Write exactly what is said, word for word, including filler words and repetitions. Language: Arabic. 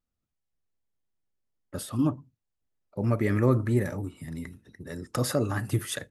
بس هما هما بيعملوها كبيرة قوي، يعني ال- ال- الطاسة اللي عندي مش